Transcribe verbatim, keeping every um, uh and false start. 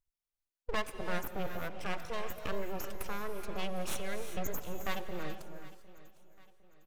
That's the Boss Report podcast. I'm your host, Tom, and today we're sharing business insight of the month.